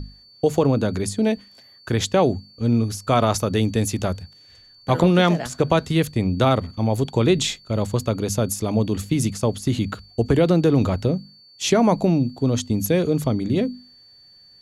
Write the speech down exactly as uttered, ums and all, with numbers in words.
o formă de agresiune, creșteau în scara asta de intensitate. Acum noi am scăpat ieftin, dar am avut colegi care au fost agresați la modul fizic sau psihic o perioadă îndelungată și am acum cunoștințe în familie